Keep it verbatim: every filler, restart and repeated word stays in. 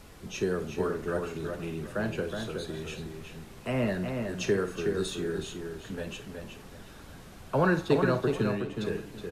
the chair of the board of directors of the Canadian Franchise Association, and, and the chair for this year's convention. I wanted to take an opportunity to